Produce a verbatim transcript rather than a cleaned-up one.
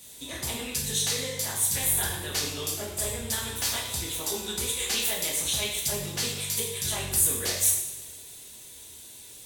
Eine Minute Stille, das Beste an der Runde. Und bei deinem Namen frag ich mich, warum du dich nie vernetzt. Wahrscheinlich, weil du dich, dich scheint zu rest.